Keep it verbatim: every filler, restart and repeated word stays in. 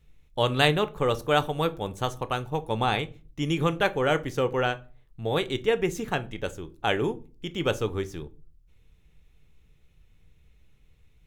অনলাইনত খৰচ কৰা সময় পঞ্চাছ শতাংশ কমাই তিনি ঘণ্টা কৰাৰ পিছৰ পৰা মই এতিয়া বেছি শান্তিত আছোঁ আৰু ইতিবাচক হৈছোঁ।